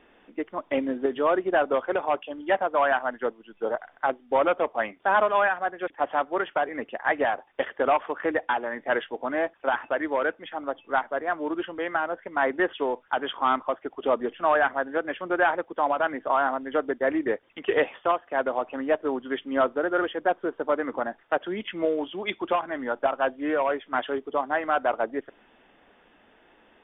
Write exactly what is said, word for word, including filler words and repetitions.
یک نوع انزجاری که در داخل حاکمیت از آقای احمدی نژاد وجود داره، از بالا تا پایین. به هر حال آقای احمدی نژاد تصورش بر اینه که اگر اختلاف رو خیلی علنی ترش بکنه، رهبری وارد میشن و رهبری هم ورودشون به این معناست که مجلس رو ازش خواهند خواست که کوتاه بیاد، چون آقای احمدی نژاد نشون داده اهل کوتاه آمدن نیست. آقای احمدی نژاد به دلیل اینکه احساس کرده حاکمیت به وجودش نیاز داره، داره به شدت سوء استفاده میکنه و تو هیچ موضوعی کوتاه نمیاد. در قضیه آقای مشایی کوتاه نمیاد، در قضیه